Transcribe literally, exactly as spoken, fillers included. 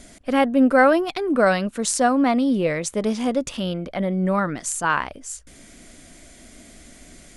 It had been growing and growing for so many years that it had attained an enormous size.